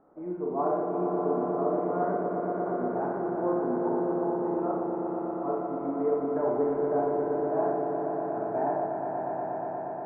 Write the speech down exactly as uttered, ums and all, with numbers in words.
Use the water key to go to start start on the back of the board when you open the whole thing up. Obviously you'll be able to tell which capacitor is at, how fast.